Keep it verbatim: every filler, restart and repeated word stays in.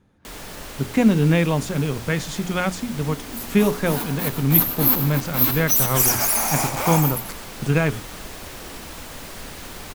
We kennen de Nederlandse en de Europese situatie. Er wordt veel geld in de economie gepompt om mensen aan het werk te houden en te voorkomen dat bedrijven